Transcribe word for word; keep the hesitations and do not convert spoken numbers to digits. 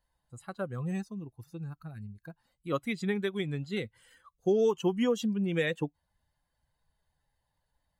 사자 명예훼손으로 고소된 사건 아닙니까? 이게 어떻게 진행되고 있는지 고 조비오 신부님의 조